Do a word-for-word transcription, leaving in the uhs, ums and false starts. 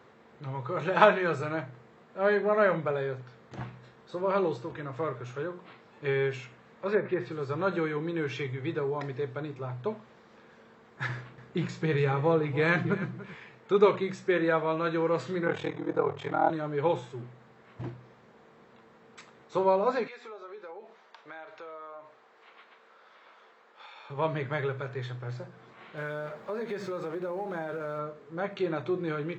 Nem akar leállni a zene. Még már nagyon belejött. Szóval hellóztok, én a Farkas vagyok, és azért készül ez a nagyon jó minőségű videó, amit éppen itt láttok. Xperiával, igen. Tudok Xperiával nagyon rossz minőségű videót csinálni, ami hosszú. Szóval azért készül ez a videó, mert uh, van még meglepetésem persze. Uh, azért készül ez a videó, mert uh, meg kéne tudni, hogy mit